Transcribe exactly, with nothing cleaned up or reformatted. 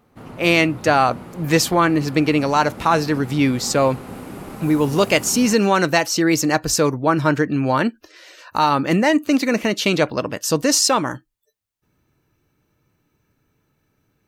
And uh, this one has been getting a lot of positive reviews. So we will look at season one of that series in episode one hundred one. Um, and then things are going to kind of change up a little bit. So this summer,